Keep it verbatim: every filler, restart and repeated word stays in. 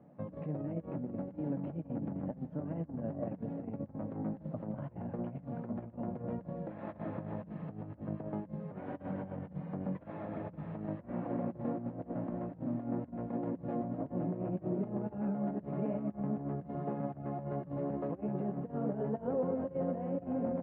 can make me feel okay and surrender everything a fire can control. Bring you down a lonely lane.